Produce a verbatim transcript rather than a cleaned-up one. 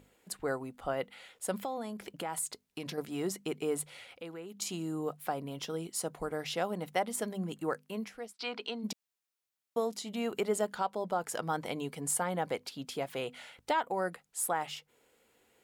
It's where we put some full-length guest interviews. It is a way to financially support our show. And if that is something that you are interested in doing, to do, it is a couple bucks a month, and you can sign up at ttfa.org slash